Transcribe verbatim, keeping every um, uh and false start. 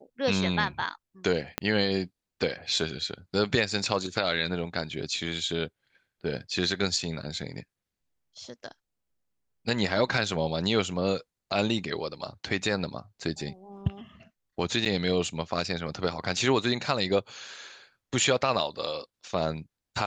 热血漫嗯，吧。嗯，对，因为对，是是是，那变身超级赛亚人那种感觉其实是，对，其实是更吸引男生一点。是的。那你还要看什么吗？你有什么安利给我的吗？推荐的吗？最近嗯，我最近也没有什么发现什么特别好看。其实我最近看了一个不需要大脑的番，